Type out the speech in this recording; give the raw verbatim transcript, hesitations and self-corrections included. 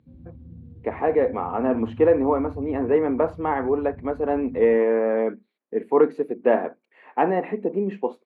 كحاجة مع أنا المشكلة إن هو مثلًا إيه، أنا دايمًا باسمع بيقول لك مثلًا آآ الفوركس في الدهب، أنا الحتّة دي مش واصلة